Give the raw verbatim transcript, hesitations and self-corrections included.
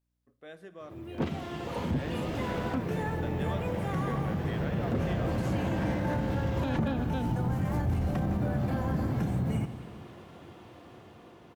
पैसे बाहर नहीं आए। धन्यवाद